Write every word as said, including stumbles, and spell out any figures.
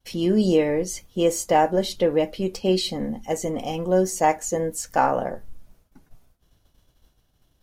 few years he established a reputation as an Anglo-Saxon scholar.